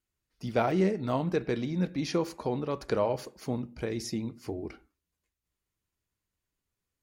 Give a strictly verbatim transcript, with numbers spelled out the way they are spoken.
Die Weihe nahm der Berliner Bischof Konrad Graf von Preysing vor.